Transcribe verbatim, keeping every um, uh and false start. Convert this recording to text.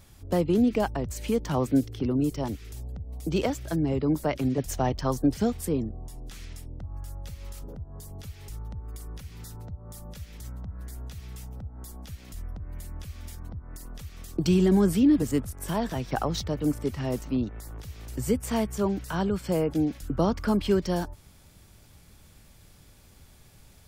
bei weniger als viertausend Kilometern. Die Erstanmeldung war Ende zweitausendvierzehn. Die Limousine besitzt zahlreiche Ausstattungsdetails wie Sitzheizung, Alufelgen, Bordcomputer,